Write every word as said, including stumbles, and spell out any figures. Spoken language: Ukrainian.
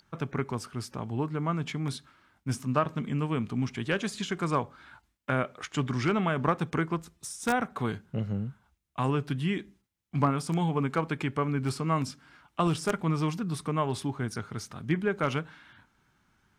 приклад з Христа було для мене чимось нестандартним і новим, тому що я частіше казав, що дружина має брати приклад з церкви, угу. але тоді в мене самого виникав такий певний дисонанс. Але ж церква не завжди досконало слухається Христа. Біблія каже,